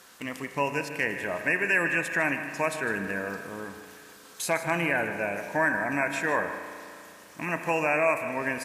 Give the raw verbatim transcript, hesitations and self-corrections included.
And if we pull this cage off, maybe they were just trying to cluster in there or suck honey out of that corner. I'm not sure. I'm going to pull that off and we're going to